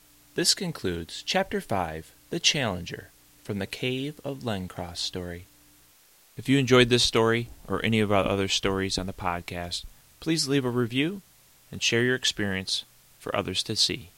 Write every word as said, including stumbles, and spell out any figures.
This concludes Chapter five, The Challenger, from the Cave of Lencross story. If you enjoyed this story, or any of our other stories on the podcast, please leave a review and share your experience for others to see.